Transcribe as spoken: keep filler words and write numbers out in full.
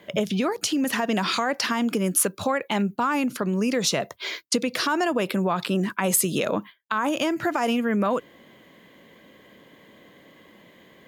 If your team is having a hard time getting support and buy-in from leadership to become an Awake and Walking I C U, I am providing remote